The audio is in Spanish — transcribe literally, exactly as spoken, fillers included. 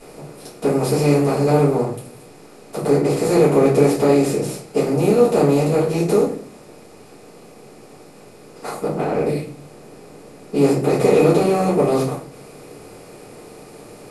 pero no sé si es más largo, porque es que se recorre tres países. ¿El Nilo también es larguito? ¡Ah, madre! Y es que el otro yo no lo conozco.